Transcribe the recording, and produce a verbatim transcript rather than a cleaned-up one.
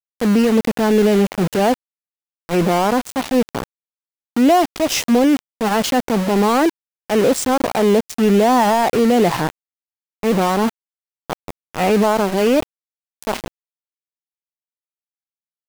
طبية متكاملة للحجاج عبارة صحيحة. لا تشمل معاشات الضمان الأسر التي لا عائلة لها عبارة عبارة غير صحيحة.